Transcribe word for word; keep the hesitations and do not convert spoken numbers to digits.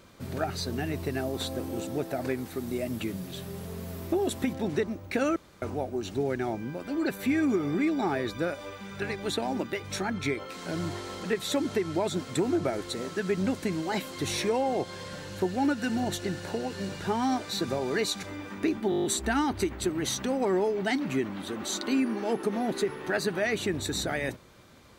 brass and anything else that was worth having from the engines. Most people didn't care about what was going on, but there were a few who realised that, that it was all a bit tragic, and that if something wasn't done about it, there'd be nothing left to show for one of the most important parts of our history. People started to restore old engines, and Steam Locomotive Preservation Society